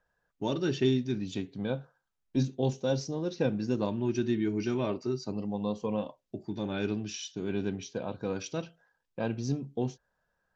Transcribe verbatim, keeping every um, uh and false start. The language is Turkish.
Bu arada şey de diyecektim ya. Biz O S dersini alırken bizde Damla Hoca diye bir hoca vardı. Sanırım ondan sonra okuldan ayrılmış işte öyle demişti arkadaşlar. Yani bizim O S